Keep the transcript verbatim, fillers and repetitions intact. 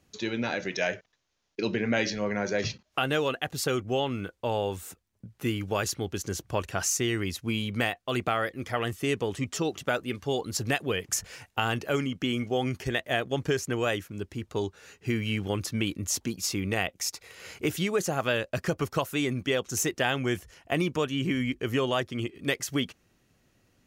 doing that every day, it'll be an amazing organisation. I know on episode one of the Why Small Business podcast series, we met Ollie Barrett and Caroline Theobald, who talked about the importance of networks and only being one connect, uh, one person away from the people who you want to meet and speak to next. If you were to have a, a cup of coffee and be able to sit down with anybody who of your liking next week,